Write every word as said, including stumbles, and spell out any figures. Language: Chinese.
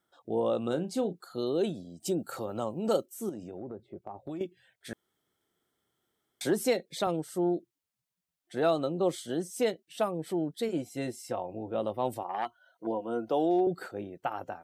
我们就可以尽可能的自由的去发挥，只实现上述，只要能够实现上述这些小目标的方法，我们都可以大胆